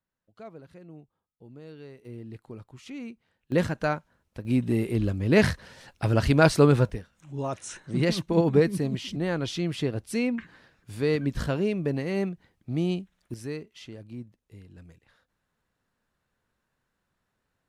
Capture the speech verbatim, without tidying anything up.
מורכב, ולכן הוא אומר אה, לכל הכושי, לך אתה תגיד אה, למלך, אבל אחימאס לא מוותר. וואץ. ויש פה בעצם שני אנשים שרצים ומתחרים ביניהם מי זה שיגיד אה, למלך.